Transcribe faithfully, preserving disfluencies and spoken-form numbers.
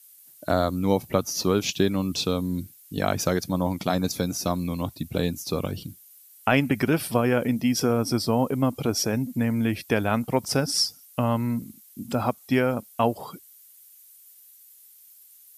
ähm, nur auf Platz zwölf stehen und ähm, ja, ich sage jetzt mal noch ein kleines Fenster haben, nur noch die Play-ins zu erreichen. Ein Begriff war ja in dieser Saison immer präsent, nämlich der Lernprozess. Ähm, da habt ihr auch